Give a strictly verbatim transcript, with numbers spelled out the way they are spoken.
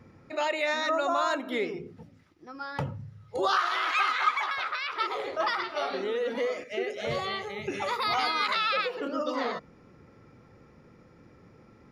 बारी है नोमान की। नोमान